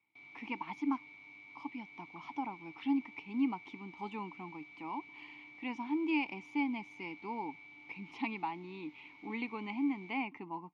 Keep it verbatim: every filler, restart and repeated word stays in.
그게 마지막 컵이었다고 하더라고요. 그러니까 괜히 막 기분 더 좋은 그런 거 있죠. 그래서 한디의 에스엔에스에도 굉장히 많이 올리고는 했는데 그 머그